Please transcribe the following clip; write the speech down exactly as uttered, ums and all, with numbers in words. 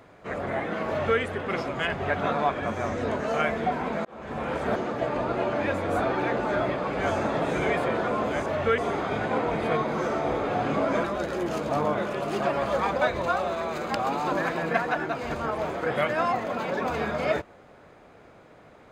To je isti pršut, ne? Ja ću vam ovako da pjevam. Ajde. To je isti. Halo. Halo.